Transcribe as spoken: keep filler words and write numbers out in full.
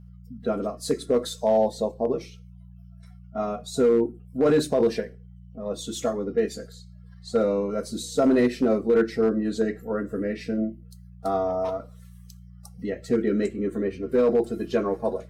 done about six books, all self-published. Uh, so what is publishing? Well, let's just start with the basics. So that's a dissemination of literature, music, or information, uh, the activity of making information available to the general public.